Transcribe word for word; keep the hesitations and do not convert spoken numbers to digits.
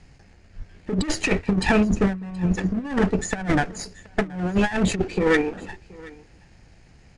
The district contains the remains of Neolithic settlements from the Lianzhu period.